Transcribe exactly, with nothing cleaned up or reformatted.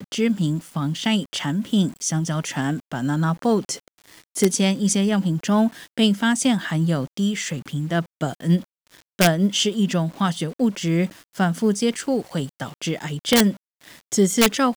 知名防晒产品香蕉船 Banana Boat。此前一些样品中被发现含有低水平的苯，苯是一种化学物质，反复接触会导致癌症。此次召